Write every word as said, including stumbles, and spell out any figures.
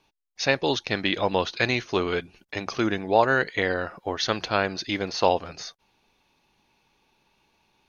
Samples can be almost any fluid, including water, air, or sometimes even solvents.